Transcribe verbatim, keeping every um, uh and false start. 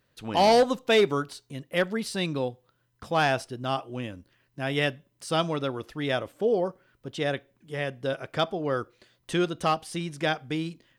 All the favorites in every single class did not win. Now, you had some where there were three out of four, but you had a, you had a couple where two of the top seeds got beat.